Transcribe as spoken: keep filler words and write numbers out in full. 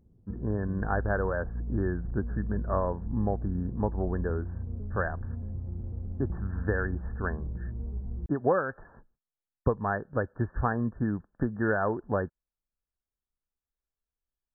in iPadOS is the treatment of multi multiple windows for apps. It's very strange. It works, but my like just trying to figure out like